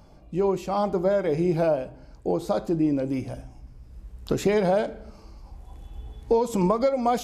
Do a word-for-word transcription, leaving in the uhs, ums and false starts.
जो शांत बह रही है वो सच दी नदी है। तो शेर है, उस मगरमच्छ